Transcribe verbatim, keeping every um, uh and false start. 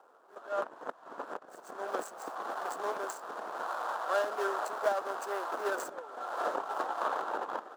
Uh, Miss Loomis, Miss Loomis, brand new two thousand ten Kia Soul.